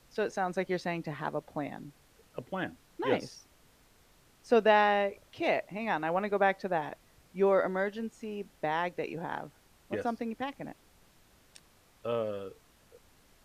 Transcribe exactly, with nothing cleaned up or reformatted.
So it sounds like you're saying to have a plan. A plan. Nice. Yes. So that kit, hang on, I want to go back to that. Your emergency bag that you have, what's yes. something you pack in it? Uh,